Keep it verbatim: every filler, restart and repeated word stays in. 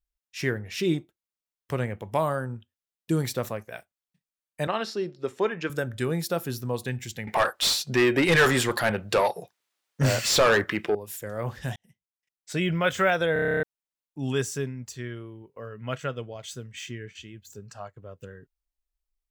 shearing a sheep, putting up a barn, doing stuff like that. And honestly, the footage of them doing stuff is the most interesting parts. The the interviews were kind of dull. Uh, sorry, people of Pharaoh. So you'd much rather listen to, or much rather watch them shear sheep than talk about their